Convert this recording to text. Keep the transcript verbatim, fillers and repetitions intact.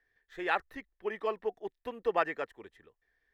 সেই আর্থিক পরিকল্পক অত্যন্ত বাজে কাজ করেছিল।